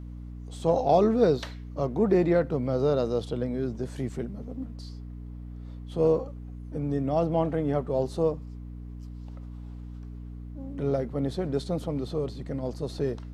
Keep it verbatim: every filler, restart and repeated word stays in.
So, always a good area to measure, as I was telling you, is the free field measurements. So, in the noise monitoring, you have to also, like when you say distance from the source, you can also say